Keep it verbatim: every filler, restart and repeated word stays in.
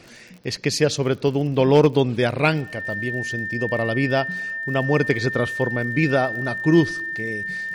es que sea sobre todo un dolor donde arranca también un sentido para la vida, una muerte que se transforma en vida, una cruz que